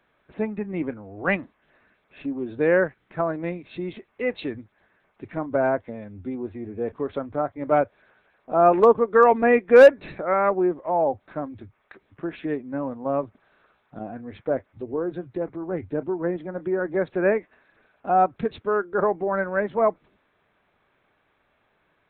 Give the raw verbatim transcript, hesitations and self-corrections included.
The thing didn't even ring. She was there telling me she's itching to come back and be with you today. Of course, I'm talking about uh, local girl May Good. Uh, we've all come to appreciate, know, and love uh, and respect the words of Deborah Ray. Deborah Ray is going to be our guest today. Uh, Pittsburgh girl, born and raised. Well,